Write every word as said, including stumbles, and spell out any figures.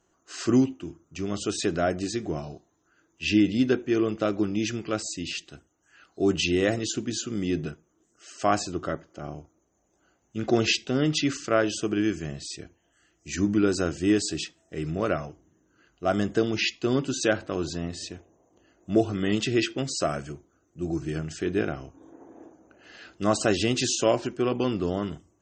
fruto de uma sociedade desigual, gerida pelo antagonismo classista, odierna e subsumida, face do capital, em constante e frágil sobrevivência. Júbilo às avessas é imoral. Lamentamos tanto certa ausência, mormente responsável, do governo federal. Nossa gente sofre pelo abandono,